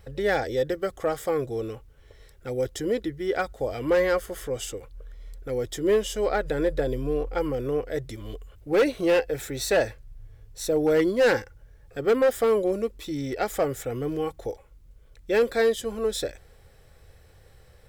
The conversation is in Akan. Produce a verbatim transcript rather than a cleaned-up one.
ade a yɛde bɛkora fango no na watumi de bi akɔ aman afoforo so na watumi nso adane dane mu ama no adi mu. We hia efrise sɛ wanya ɛbɛma fango no pii afa mframa mu akɔ. Yɛnkan so hunu sɛ